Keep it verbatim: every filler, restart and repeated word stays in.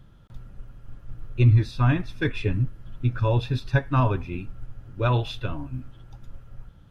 In his science fiction, he calls his technology "Wellstone".